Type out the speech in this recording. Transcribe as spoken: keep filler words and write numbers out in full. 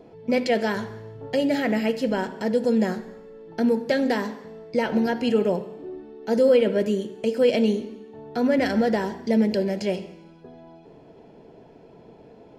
नत्रगा अइना हाना हाइखिबा अदुगुमना अमुक्तंगदा लाख मंगा पिरोरो अदो ओइरबदी अइखोय अनि अमना अमदा लमन तोनद्रे